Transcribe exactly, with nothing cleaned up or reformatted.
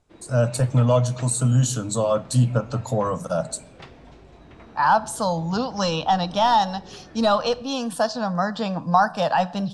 uh, technological solutions are deep at the core of that. Absolutely. And again, you know, it being such an emerging market, I've been